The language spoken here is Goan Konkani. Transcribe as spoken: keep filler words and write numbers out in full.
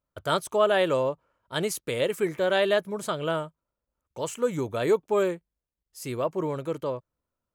आतांच कॉल आयलो आनी स्पॅर फिल्टर आयल्यात म्हूण सांगलां. कसलो योगायोग पळय. सेवा पुरवणकर्तो